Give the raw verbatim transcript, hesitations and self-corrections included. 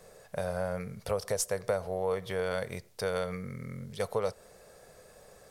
podcastekben, hogy itt gyakorlatilag